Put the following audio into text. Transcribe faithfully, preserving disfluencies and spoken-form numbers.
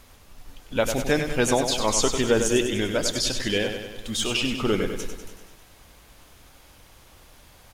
La fontaine présente sur un socle évasé une vasque circulaire, d'où surgit une colonnette.